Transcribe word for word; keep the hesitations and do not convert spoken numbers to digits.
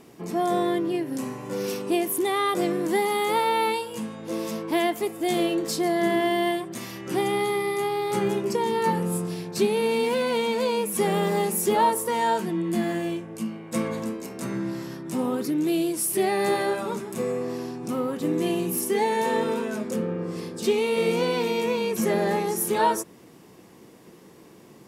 Upon you, it's not in vain. Everything changes. Jesus, you're still the name. Holding me still, holding me still. Jesus, you're